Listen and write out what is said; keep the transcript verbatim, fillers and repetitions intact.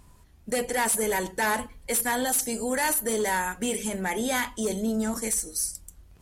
Detrás del altar están las figuras de la Virgen María y el Niño Jesús.